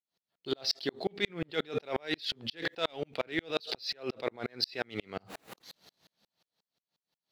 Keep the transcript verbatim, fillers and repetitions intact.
Les qui ocupin un lloc de treball subjecte a un període especial de permanència mínima.